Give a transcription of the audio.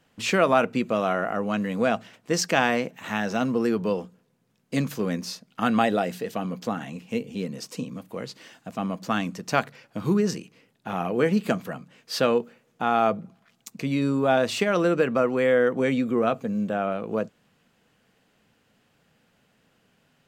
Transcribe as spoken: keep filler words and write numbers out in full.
I'm sure a lot of people are, are wondering, well, this guy has unbelievable influence on my life if I'm applying, he, he and his team, of course, if I'm applying to Tuck. Who is he? Uh, where did he come from? So uh, could you uh, share a little bit about where, where you grew up and uh, what